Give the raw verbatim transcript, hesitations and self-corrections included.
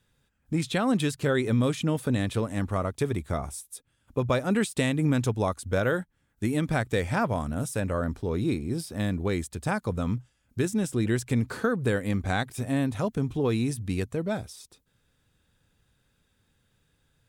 These challenges carry emotional, financial, and productivity costs. But by understanding mental blocks better, the impact they have on us and our employees, and ways to tackle them, business leaders can curb their impact and help employees be at their best.